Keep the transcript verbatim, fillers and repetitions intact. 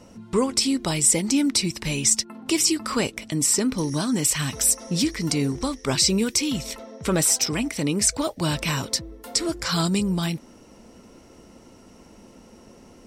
Brought to you by Zendium Toothpaste. Gives you quick and simple wellness hacks you can do while brushing your teeth. From a strengthening squat workout to a calming mind.